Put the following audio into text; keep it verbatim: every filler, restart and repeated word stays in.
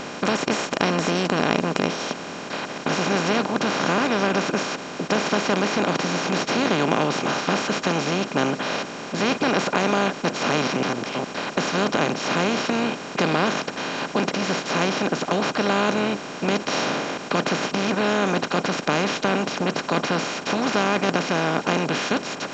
Was ist ein Segen eigentlich? Das ist eine sehr gute Frage, weil das ist das, was ja ein bisschen auch dieses Mysterium ausmacht. Was ist denn Segnen? Segnen ist einmal eine Zeichenhandlung. Es wird ein Zeichen gemacht und dieses Zeichen ist aufgeladen mit Gottes Liebe, mit Gottes Beistand, mit Gottes Zusage, dass er einen beschützt.